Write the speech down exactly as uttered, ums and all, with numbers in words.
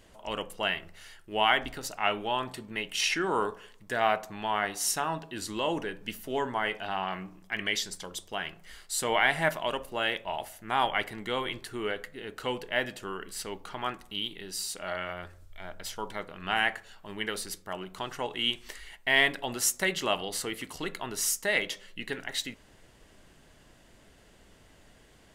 autoplaying. Why? Because I want to make sure that my sound is loaded before my um, animation starts playing. So I have autoplay off. Now I can go into a, a code editor. So Command E is uh, a shortcut on Mac. On Windows is probably Control E. And on the stage level, so if you click on the stage, you can actually